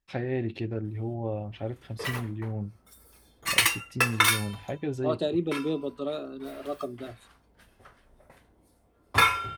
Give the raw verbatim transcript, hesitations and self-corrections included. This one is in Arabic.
خيالي كده اللي هو مش عارف خمسين مليون أو ستين مليون حاجة اه زي كده. تقريبا بيقبض را- الرقم ده.